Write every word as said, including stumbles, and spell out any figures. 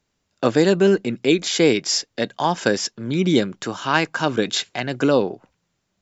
Available in eight shades, it offers medium to high coverage and a glow.